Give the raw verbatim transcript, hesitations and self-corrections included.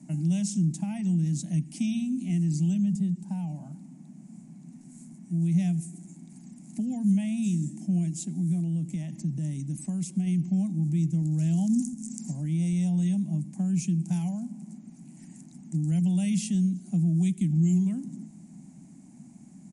Our lesson title is A King and His Limited Power. And we have four main points that we're going to look at today. The first main point will be the realm, R E A L M, of Persian power. The revelation of a wicked ruler.